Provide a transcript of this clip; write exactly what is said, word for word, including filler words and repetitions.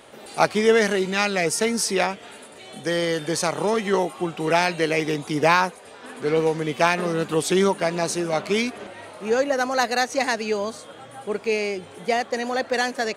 Aquí debe reinar la esencia del desarrollo cultural, de la identidad de los dominicanos, de nuestros hijos que han nacido aquí. Y hoy le damos las gracias a Dios porque ya tenemos la esperanza de